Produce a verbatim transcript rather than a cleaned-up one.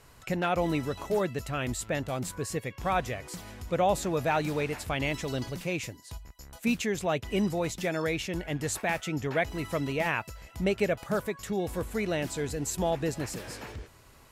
can not only record the time spent on specific projects, but also evaluate its financial implications. Features like invoice generation and dispatching directly from the app make it a perfect tool for freelancers and small businesses.